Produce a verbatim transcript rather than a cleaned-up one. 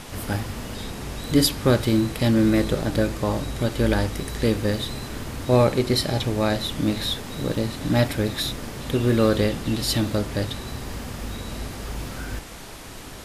five. This protein can be made to undergo proteolytic cleavage, or it is otherwise mixed with a matrix to be loaded in the sample plate.